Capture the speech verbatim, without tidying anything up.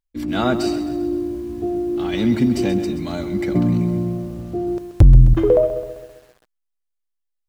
If not, I am content in my own company.